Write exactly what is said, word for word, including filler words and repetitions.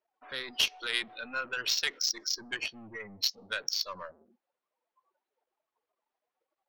Page played another six exhibition games that summer.